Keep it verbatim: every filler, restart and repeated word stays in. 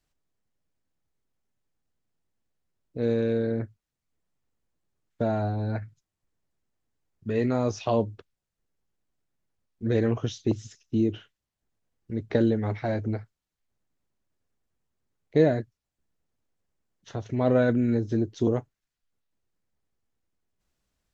آه، فبقينا أصحاب، بقينا نخش سبيسز كتير، نتكلم عن حياتنا كده يعني. ففي مرة يا ابني نزلت صورة